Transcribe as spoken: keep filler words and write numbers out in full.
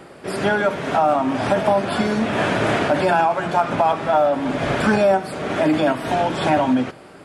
Stereo um, headphone cue. Again, I already talked about um, preamps and again a full channel mix.